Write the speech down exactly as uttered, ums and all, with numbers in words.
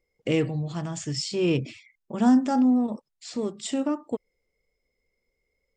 英語も話すし、オランダの、そう、中学校